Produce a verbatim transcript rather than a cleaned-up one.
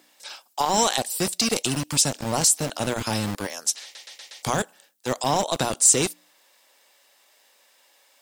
all at fifty to eighty percent less than other high-end brands. Part, they're all about safe